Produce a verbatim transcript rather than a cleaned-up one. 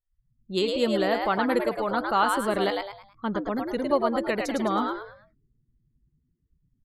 ஏடிஎம்ல பணம் எடுக்க போனா காசு வரல. அந்த பணம் திரும்ப வந்து கிடைச்சிடுமா?